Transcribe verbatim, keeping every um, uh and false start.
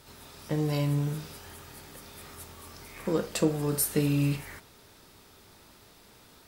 and then pull it towards the